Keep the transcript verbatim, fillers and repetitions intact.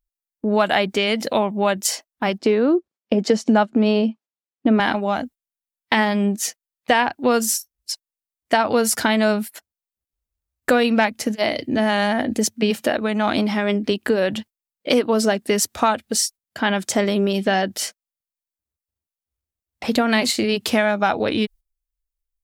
what I did or what I do. It just loved me no matter what. And that was, that was kind of going back to the, uh, this belief that we're not inherently good. It was like this part was kind of telling me that I don't actually care about what you